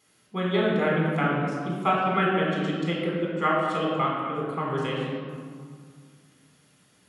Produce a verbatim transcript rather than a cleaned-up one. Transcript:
When young Diamond found this, he thought he might venture to take up the dropped shuttlecock of the conversation.